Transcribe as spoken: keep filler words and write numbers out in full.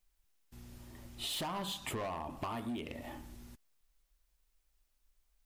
Shastra 八页